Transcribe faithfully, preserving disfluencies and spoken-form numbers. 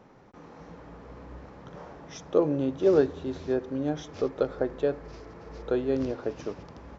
что мне делать если от меня что то хотят то я не хочу